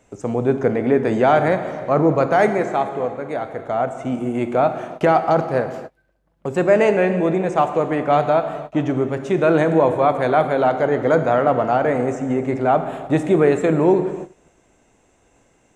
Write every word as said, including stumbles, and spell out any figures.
संबोधित करने के लिए तैयार हैं और वो बताएंगे साफ तौर पर कि आखिरकार सी ए ए का क्या अर्थ है। उससे पहले नरेंद्र मोदी ने साफ तौर पे ये कहा था कि जो विपक्षी दल हैं वो अफवाह फैला फैला कर एक गलत धारणा बना रहे हैं सी ए ए के खिलाफ, जिसकी वजह से लोग